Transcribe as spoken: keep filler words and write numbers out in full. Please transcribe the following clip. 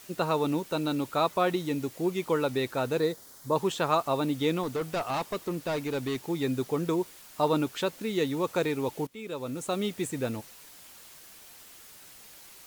ಅಂತಹವನು ತನ್ನನ್ನು ಕಾಪಾಡಿ ಎಂದು ಕೂಗಿಕೊಳ್ಳಬೇಕಾದರೆ ಬಹುಶಃ ಅವನಿಗೇನೋ ದೊಡ್ಡ ಆಪತ್ತುಂಟಾಗಿರಬೇಕು ಎಂದುಕೊಂಡು ಅವನು ಕ್ಷತ್ರಿಯ ಯುವಕರಿರುವ ಕುಟೀರವನ್ನು ಸಮೀಪಿಸಿದನು.